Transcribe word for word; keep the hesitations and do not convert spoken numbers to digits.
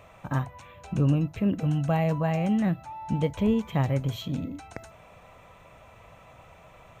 a domin fim ɗin baya-bayan nan da ta yi tare da shi.